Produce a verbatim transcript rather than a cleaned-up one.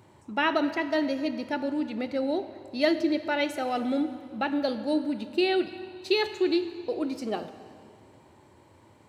babam caggal nde heddi kabaruji météo yaltini paraysawal mum batgal gowbuji kewɗi ceertuɗi o udditingal